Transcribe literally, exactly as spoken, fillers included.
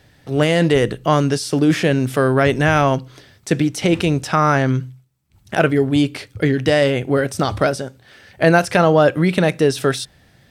landed on this solution for right now to be taking time out of your week or your day where it's not present. And that's kind of what Reconnect is for